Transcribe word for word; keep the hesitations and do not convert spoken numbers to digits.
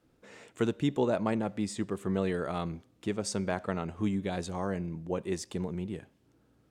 For the people that might not be super familiar, um, give us some background on who you guys are and what is Gimlet Media.